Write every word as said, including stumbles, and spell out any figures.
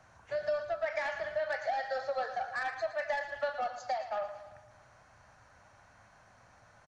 तो दो सौ पचास रुपए बचा, दो सौ बोलता आठ सौ पचास रुपए बचता अकाउंट।